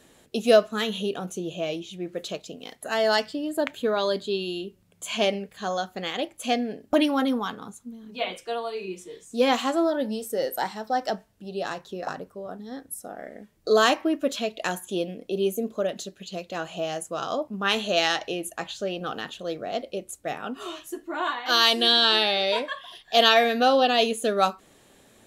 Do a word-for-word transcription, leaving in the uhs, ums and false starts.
if you're applying heat onto your hair, you should be protecting it. I like to use a Pureology ten color fanatic, ten, twenty-one in one or something like yeah, that. Yeah, it's got a lot of uses. Yeah, it has a lot of uses. I have like a Beauty I Q article on it. So like we protect our skin, it is important to protect our hair as well. My hair is actually not naturally red, it's brown. Surprise! I know. And I remember when I used to rock